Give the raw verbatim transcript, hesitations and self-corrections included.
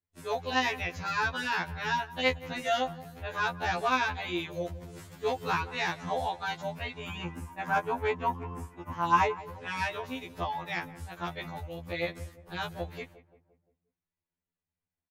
ยกแรกเนี่ยช้ามากนะเต้นซะเยอะนะครับแต่ว่าไอ้หกยกหลังเนี่ยเขาออกมาชกได้ดีนะครับยกเว้นยกสุดท้ายนะยกที่สิบสองเนี่ยนะครับเป็นของโลเปสนะครับผมคิด